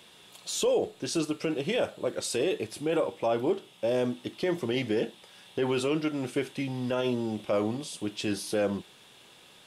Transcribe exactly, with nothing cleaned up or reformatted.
So this is the printer here. Like I say, it's made out of plywood. Um, it came from eBay. It was one hundred and fifty-nine pounds, which is um,